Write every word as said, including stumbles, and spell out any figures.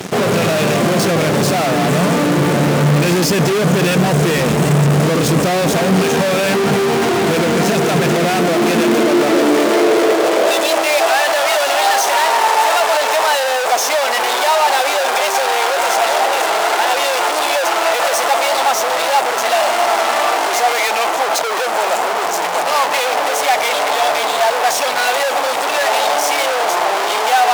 La delincuencia organizada, ¿no? En ese sentido esperemos que los resultados aún mejoren de lo que ya está mejorando aquí en el departamento. Finalmente, han habido a nivel nacional, solo por el tema de la educación, en el IABA han habido ingresos de otros alumnos, han habido estudios, este, se está pidiendo más seguridad por ese lado. Usted sabe que no escucho bien por la música. No, que decía que en la educación han habido algunos estudios en liceos, en IABA.